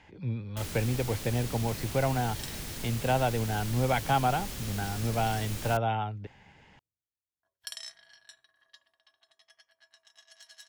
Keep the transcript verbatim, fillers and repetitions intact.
nos permite pues tener como si fuera una entrada de una nueva cámara, una nueva entrada de